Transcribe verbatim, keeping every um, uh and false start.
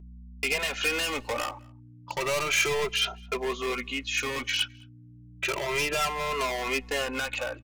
دیگه نفرین نمی کنم. خدا رو شکر، به بزرگیت شکر که امیدم رو ناامید نکردی.